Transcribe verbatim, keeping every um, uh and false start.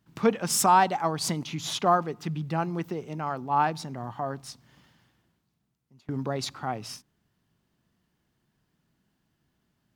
put aside our sin, to starve it, to be done with it in our lives and our hearts, and to embrace Christ.